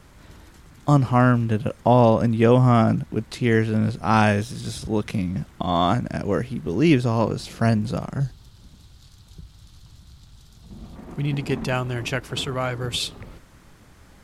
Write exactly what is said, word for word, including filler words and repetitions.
unharmed at all, and Johan, with tears in his eyes, is just looking on at where he believes all of his friends are. We need to get down there and check for survivors.